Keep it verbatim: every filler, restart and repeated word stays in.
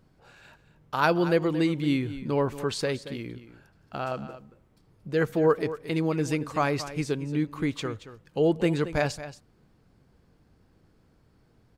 I will never leave you nor forsake you. Um, therefore, if anyone is in Christ, he's a new creature. Old things are past